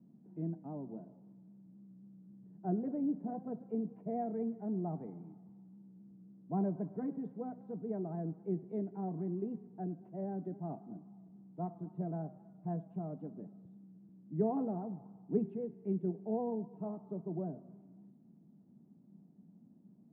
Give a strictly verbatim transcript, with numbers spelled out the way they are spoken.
in our world. A living purpose in caring and loving. One of the greatest works of the Alliance is in our relief and care department. Doctor Tiller has charge of this. Your love reaches into all parts of the world.